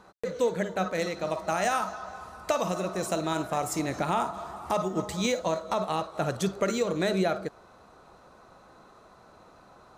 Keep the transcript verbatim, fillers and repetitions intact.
दो घंटा पहले का वक्त आया, तब हज़रत सलमान फ़ारसी ने कहा अब उठिए और अब आप तहज्जुद पढ़िए और मैं भी आपके